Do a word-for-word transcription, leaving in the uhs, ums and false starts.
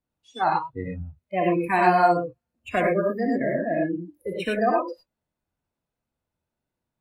shop. Yeah. And we kind of tried to work it in there, and it turned out